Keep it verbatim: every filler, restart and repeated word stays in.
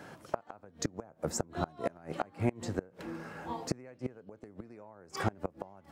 of a duet of some kind, and I, I came to the to the idea that what they really are is kind of a vaudeville.